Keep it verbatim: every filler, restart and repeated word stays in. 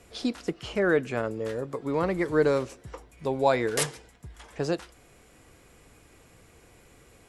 keep the carriage on there, but we want to get rid of the wire because it